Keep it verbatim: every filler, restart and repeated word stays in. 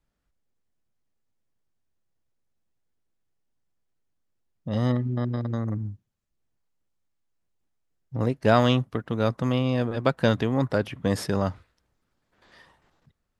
Ah, legal, hein? Portugal também é, é bacana, tenho vontade de conhecer lá.